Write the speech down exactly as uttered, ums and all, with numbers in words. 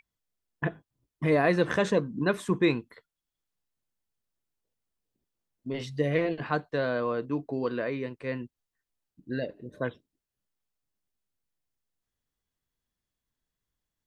هي عايزة الخشب نفسه بينك، مش دهان حتى دوكو ولا ايا كان. لا الخشب.